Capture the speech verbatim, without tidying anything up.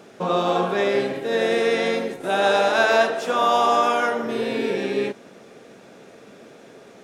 Loving things that charm me.